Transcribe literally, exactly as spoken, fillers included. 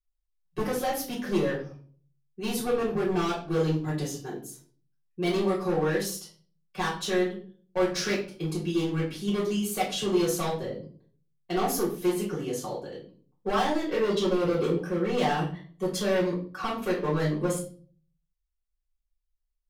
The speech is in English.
Because let's be clear, these women were not willing participants. Many were coerced, captured, or tricked into being repeatedly sexually assaulted, and also physically assaulted. While it originated in Korea, the term comfort woman was